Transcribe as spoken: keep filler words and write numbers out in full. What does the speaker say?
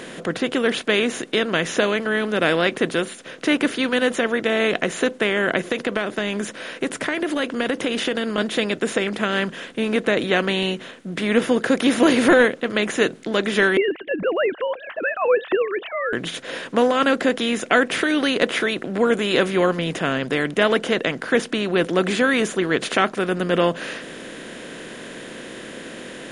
a particular space in my sewing room that I like to just take a few minutes every day. I sit there, I think about things. It's kind of like meditation and munching at the same time. You can get that yummy, beautiful cookie flavor. It makes it luxurious. Milano cookies are truly a treat worthy of your me time. They are delicate and crispy with luxuriously rich chocolate in the middle.